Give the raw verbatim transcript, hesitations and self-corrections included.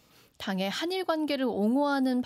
당의 한일 관계를 옹호하는